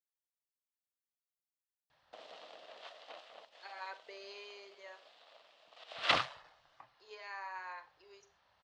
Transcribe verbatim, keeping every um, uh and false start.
a abelha e, a, e, o,